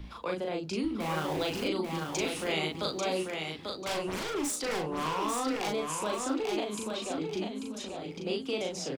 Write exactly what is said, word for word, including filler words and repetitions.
or that I do now, like it'll be different, but like, but like, it's still wrong, and it's like something that you gotta do to like make it and survive.